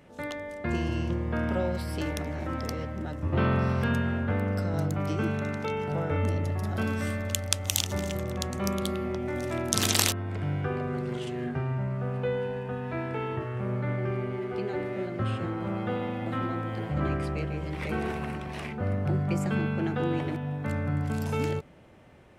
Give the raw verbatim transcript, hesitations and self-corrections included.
the Pro C one hundred Mag-Caldi for minerals. Tinawag ko lang siya. Baka mabutan ako na experience kaya umpisa ko po ng uminom.